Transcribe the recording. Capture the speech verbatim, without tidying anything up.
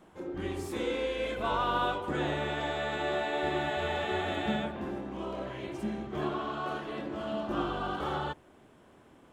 Receive our prayer. Glory to God in the highest.